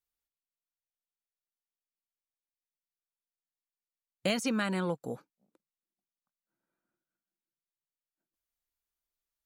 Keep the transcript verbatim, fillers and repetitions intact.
Ensimmäinen luku.